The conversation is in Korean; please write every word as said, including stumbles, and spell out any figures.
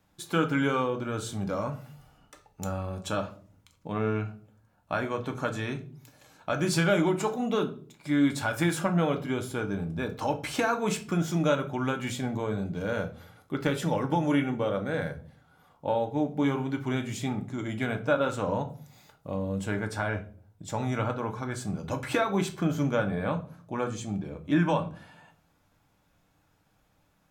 스터 들려드렸습니다. 아, 자, 오늘 아 이거 어떡하지? 아, 근데 제가 이걸 조금 더 그 자세히 설명을 드렸어야 되는데 더 피하고 싶은 순간을 골라주시는 거였는데 그걸 대충 얼버무리는 바람에 어, 그 뭐 여러분들이 보내주신 그 의견에 따라서 어, 저희가 잘 정리를 하도록 하겠습니다. 더 피하고 싶은 순간이에요. 골라주시면 돼요. 일 번